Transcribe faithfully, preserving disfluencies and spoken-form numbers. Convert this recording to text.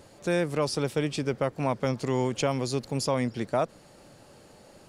Vreau să le felicit de pe acum pentru ce am văzut cum s-au implicat.